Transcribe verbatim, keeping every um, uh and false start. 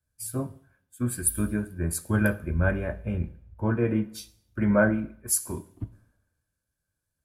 Hizo sus estudios de escuela primaria en Coleridge Primary School.